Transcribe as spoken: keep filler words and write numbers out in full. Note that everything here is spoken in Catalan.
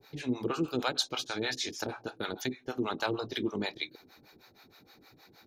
Hi ha nombrosos debats per saber si es tracta en efecte d'una taula trigonomètrica.